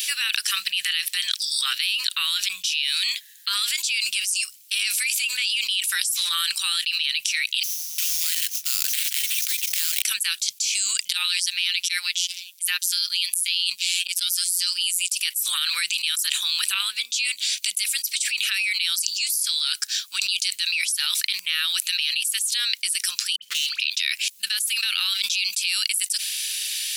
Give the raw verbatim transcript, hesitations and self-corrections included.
about a company that I've been loving, Olive and June. Olive and June gives you everything that you need for a salon quality manicure in one box. And if you break it down, it comes out to two dollars a manicure, which is absolutely insane. It's also so easy to get salon-worthy nails at home with Olive and June. The difference between how your nails used to look when you did them yourself and now with the Mani system is a complete game changer. The best thing about Olive and June too is it's a